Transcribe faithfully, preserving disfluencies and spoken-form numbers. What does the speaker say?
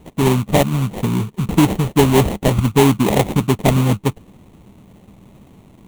during pregnancy increases the risk of the baby also becoming a